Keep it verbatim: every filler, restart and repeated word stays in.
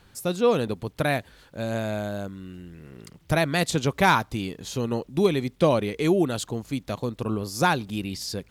stagione, dopo tre, ehm, tre match giocati sono due le vittorie e una sconfitta contro lo Žalgiris